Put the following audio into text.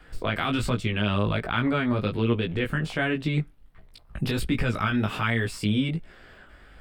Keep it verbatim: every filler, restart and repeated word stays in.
like, I'll just let you know, like, I'm going with a little bit different strategy just because I'm the higher seed.